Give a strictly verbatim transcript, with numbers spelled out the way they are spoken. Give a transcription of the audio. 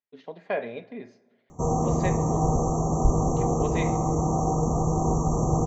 Estão diferentes? Você tipo, vocês